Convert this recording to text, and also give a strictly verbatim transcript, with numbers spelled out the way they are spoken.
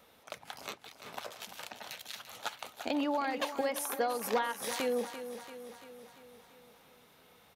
And you want to twist those last two